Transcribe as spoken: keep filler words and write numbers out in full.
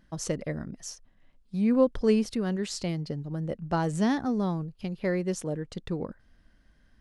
said Aramis. "You will please to understand, gentlemen, that Bazin alone can carry this letter to Tours."